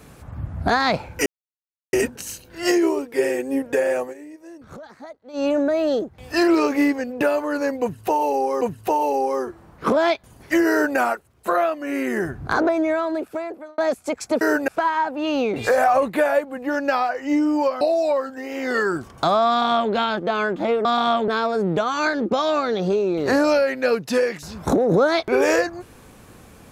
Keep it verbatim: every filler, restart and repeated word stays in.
Hey! It's you again, you damn heathen! What do you mean? You look even dumber than before, before! What? You're not from here! I've been your only friend for the last sixty-five years! Yeah, okay, but you're not, you are born here! Oh, gosh darn tootin', oh, I was darn born here! You ain't no Texan! What? Let me